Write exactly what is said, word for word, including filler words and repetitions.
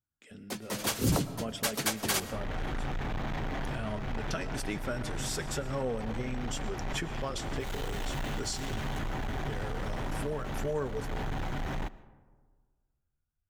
and uh, much like we do with our backs. Now, the Titans defense are six and oh in games with two plus takeaways this season. They're uh, four and four with